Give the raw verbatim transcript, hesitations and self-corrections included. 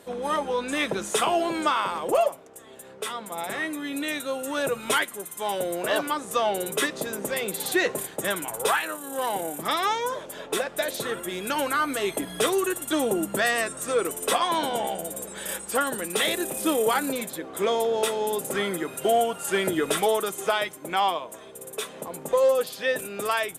A world nigga, so am I. Woo! I'm an angry nigga with a microphone in my zone. Bitches ain't shit. Am I right or wrong, huh? Let that shit be known. I make it do the do. Bad to the bone. Terminator two. I need your clothes and your boots and your motorcycle. No, I'm bullshitting like